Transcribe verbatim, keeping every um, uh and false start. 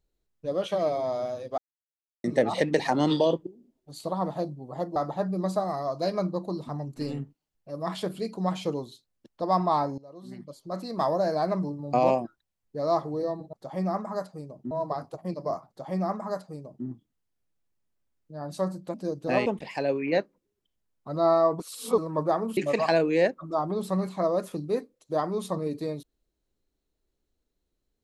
يا باشا، يبقى انت بتحب أحلى. الحمام برضو؟ الصراحة بحبه، بحب بحب مثلا دايما باكل حمامتين، مم. محشي فريك ومحشي رز. طبعا مع الرز مم. البسمتي مع ورق العنب والممبار. اه. يا لهوي، يا طحينة أهم حاجة، طحينة مم. اه مع الطحينة بقى، طحينة أهم حاجة، طحينة. مم. يعني سلطة ايوه، الطحينة. في الحلويات. أنا بص، لما بيعملوا ليك في الحلويات. لما بيعملوا صينية حلويات في البيت، بيعملوا صينيتين.